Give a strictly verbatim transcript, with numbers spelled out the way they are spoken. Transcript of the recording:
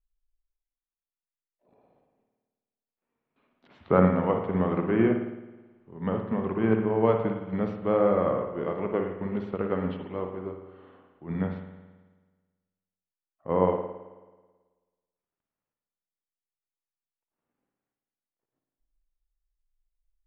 استنى، وقت المغربية. وقت المغربية اللي هو وقت الناس بقى أغلبها بيكون لسه راجع من شغلها وكده. والناس. اه.